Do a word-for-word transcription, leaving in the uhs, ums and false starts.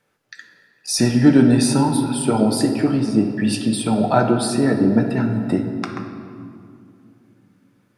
Ces lieux de naissance seront sécurisés puisqu'ils seront adossés à des maternités.